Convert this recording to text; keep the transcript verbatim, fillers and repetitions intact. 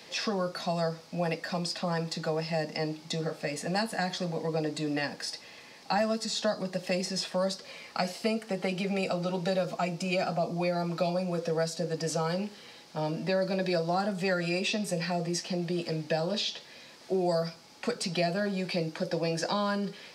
truer color when it comes time to go ahead and do her face. And that's actually what we're going to do next. I like to start with the faces first. I think that they give me a little bit of idea about where I'm going with the rest of the design. Um, there are going to be a lot of variations in how these can be embellished or put together. You can put the wings on,